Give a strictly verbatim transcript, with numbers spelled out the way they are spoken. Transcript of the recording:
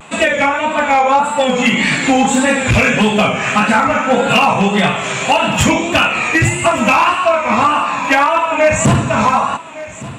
के कानों तक आवाज पहुंची तो उसने खड़े होकर अचानक वो खड़ा हो गया और झुककर इस अंदाज पर कहा कि आपने सच कहा।